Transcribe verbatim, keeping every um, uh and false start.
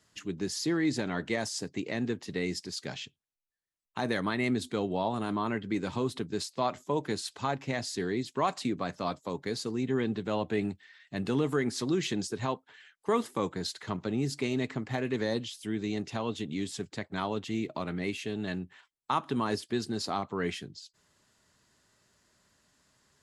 with this series and our guests at the end of today's discussion. Hi there, my name is Bill Wall, and I'm honored to be the host of this Thought Focus podcast series brought to you by Thought Focus, a leader in developing and delivering solutions that help growth-focused companies gain a competitive edge through the intelligent use of technology, automation, and optimized business operations.